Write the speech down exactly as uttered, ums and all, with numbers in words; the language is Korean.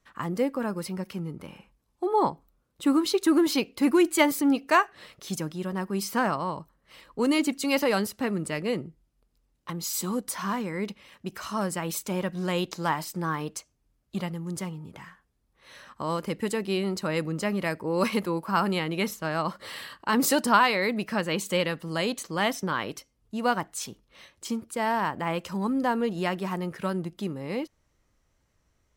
안 될 거라고 생각했는데 어머, 조금씩 조금씩 되고 있지 않습니까? 기적이 일어나고 있어요. 오늘 집중해서 연습할 문장은 I'm so tired because I stayed up late last night 이라는 문장입니다. 어, 대표적인 저의 문장이라고 해도 과언이 아니겠어요. I'm so tired because I stayed up late last night. 이와 같이 진짜 나의 경험담을 이야기하는 그런 느낌을